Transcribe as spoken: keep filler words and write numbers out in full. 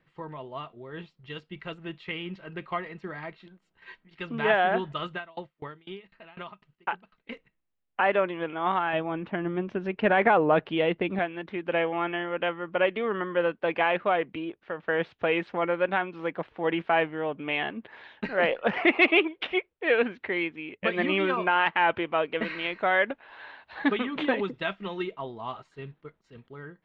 perform a lot worse just because of the change and the card interactions. Because Master yeah. Duel does that all for me, and I don't have to think I, about it. I don't even know how I won tournaments as a kid. I got lucky, I think, on the two that I won or whatever. But I do remember that the guy who I beat for first place one of the times was like a forty-five-year-old man, right? Like, it was crazy. But and then Yu-Gi-Oh! He was not happy about giving me a card. But Yu-Gi-Oh! was definitely a lot simpler, simpler